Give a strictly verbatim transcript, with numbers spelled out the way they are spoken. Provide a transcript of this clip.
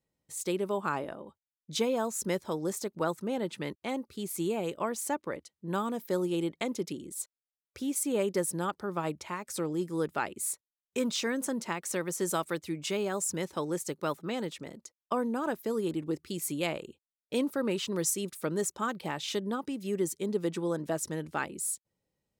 State of Ohio. J L Smith Holistic Wealth Management and P C A are separate, non-affiliated entities. P C A does not provide tax or legal advice. Insurance and tax services offered through J L Smith Holistic Wealth Management are not affiliated with P C A. Information received from this podcast should not be viewed as individual investment advice.